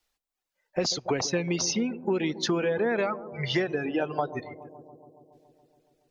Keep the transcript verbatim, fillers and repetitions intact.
Aseggas-a Messi ur yetturar ara mgal Real Madrid.